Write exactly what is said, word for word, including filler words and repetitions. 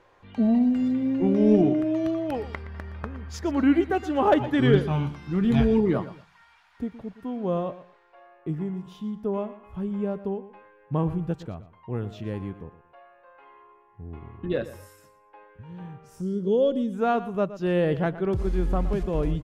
おお。しかもルリたちも入ってる。ルリもおるやん。ってことは、エフエム ヒートはファイヤーとマウフィンたちか。俺の知り合いで言うと。イエス。すごいリザードたち。ひゃくろくじゅうさんポイント。い